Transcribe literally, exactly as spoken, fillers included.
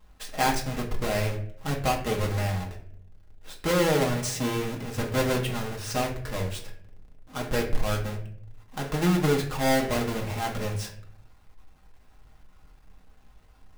asked me to play, I thought they were mad. Storo-on-Sea is a village on the south coast. I beg pardon. I believe it is called by the inhabitants